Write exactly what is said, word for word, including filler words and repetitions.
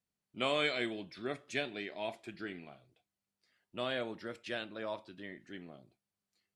Now I will drift gently off to dreamland. Now I will drift gently off to dreamland.